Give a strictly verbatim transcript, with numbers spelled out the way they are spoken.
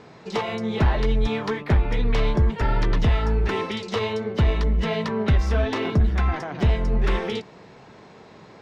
День я ленивый, как пельмень. День, дриби, день, день, день, мне все лень. День, дриби.